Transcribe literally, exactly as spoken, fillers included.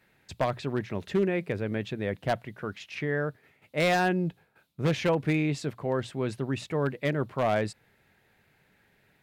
Spock's original tunic. As I mentioned, they had Captain Kirk's chair. And the showpiece, of course, was the restored Enterprise.